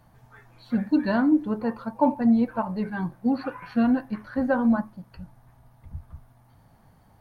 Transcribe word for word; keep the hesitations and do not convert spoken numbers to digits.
Ce boudin doit être accompagné par des vins rouges jeunes et très aromatiques.